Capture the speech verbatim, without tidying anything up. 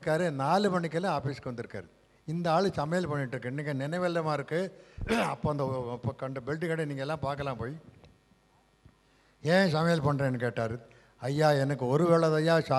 இருக்காரு, நாலு மணிக்கெல்லாம் ஆஃபீஸ்க்கு வந்திருக்காரு. இந்த ஆள் சமையல் பண்ணிகிட்ருக்கு. இன்றைக்கி நினைவெல்லமாக இருக்குது. அப்போ அந்த இப்போ கண்ட பெல்ட் கடை நீங்கள் எல்லாம் பார்க்கலாம். போய் ஏன் சமையல் பண்ணுறேன்னு கேட்டார். ஐயா எனக்கு ஒரு வேளை ஐயா